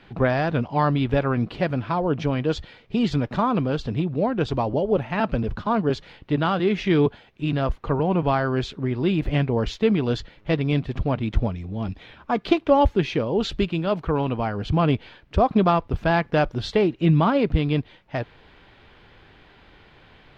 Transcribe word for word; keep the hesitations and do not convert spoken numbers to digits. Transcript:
grad and Army veteran Kevin Howard joined us. He's an economist, and he warned us about what would happen if Congress did not issue enough coronavirus relief and or stimulus heading into twenty twenty-one. I kicked off the show, speaking of coronavirus money, talking about the fact that the state, in my opinion, had